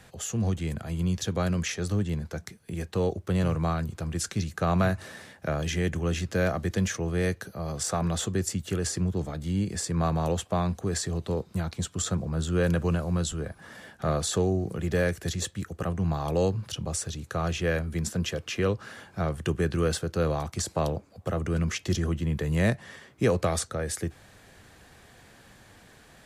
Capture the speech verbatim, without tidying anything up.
osm hodin a jiný třeba jenom šest hodin, tak je to úplně normální. Tam vždycky říkáme, že je důležité, aby ten člověk sám na sobě cítil, jestli mu to vadí, jestli má málo spánku, jestli ho to nějakým způsobem omezuje nebo neomezuje. Jsou lidé, kteří spí opravdu málo, třeba se říká, že Winston Churchill v době druhé světové války spal opravdu jenom čtyři hodiny denně. Je otázka, jestli